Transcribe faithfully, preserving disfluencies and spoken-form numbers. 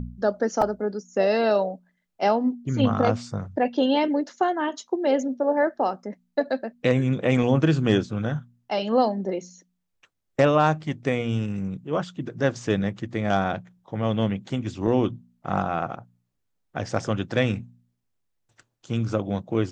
do pessoal da produção. É um, Que sim, pra, massa. pra quem é muito fanático mesmo pelo Harry Potter. É em, é em Londres mesmo, né? É em Londres. É lá que tem, eu acho que deve ser, né? Que tem a, como é o nome? King's Road, a, a estação de trem, Kings alguma coisa.